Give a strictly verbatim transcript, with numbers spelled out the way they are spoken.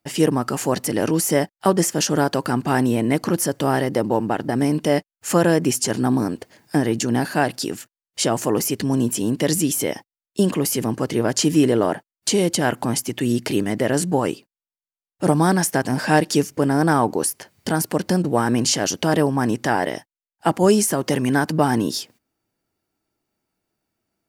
afirmă că forțele ruse au desfășurat o campanie necruțătoare de bombardamente fără discernământ în regiunea Kharkiv și au folosit muniții interzise, inclusiv împotriva civililor, ceea ce ar constitui crime de război. Roman a stat în Kharkiv până în august, transportând oameni și ajutoare umanitare. Apoi s-au terminat banii.